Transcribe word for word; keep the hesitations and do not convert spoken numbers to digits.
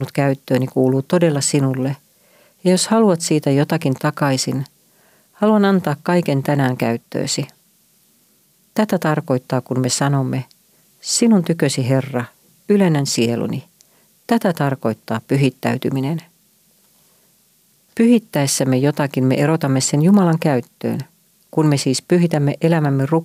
käyttööni kuuluu todella sinulle, ja jos haluat siitä jotakin takaisin, haluan antaa kaiken tänään käyttöösi. Tätä tarkoittaa, kun me sanomme, sinun tykösi Herra, ylennän sieluni. Tätä tarkoittaa pyhittäytyminen. Pyhittäessämme jotakin me erotamme sen Jumalan käyttöön. Kun me siis pyhitämme elämämme